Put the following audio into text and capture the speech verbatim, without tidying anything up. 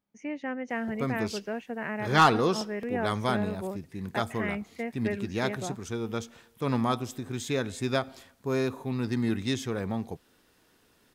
Πέμπτος, Γάλλος, που λαμβάνει αυτή την καθόλου τιμητική διάκριση, προσθέτοντας το όνομά του στη χρυσή αλυσίδα που έχουν δημιουργήσει ο Ραϊμόν Κοπ.